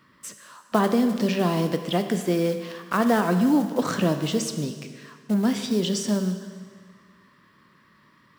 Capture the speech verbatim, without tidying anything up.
بعدين بترجعي بتركزي على عيوب أخرى بجسمك، وما في جسم